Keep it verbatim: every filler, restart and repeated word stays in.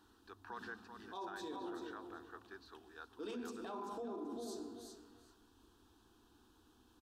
The project inside oh, the structure bankrupted, so we had to... Linked L four.